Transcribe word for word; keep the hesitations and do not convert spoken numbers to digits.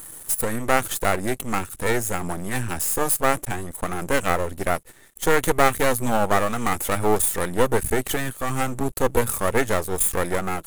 تا این بخش در یک مقطع زمانی حساس و تعیین کننده قرار گیرد، چرا که برخی از نوآوران مطرح استرالیا به فکر این خواهند بود تا به خارج از استرالیا نقل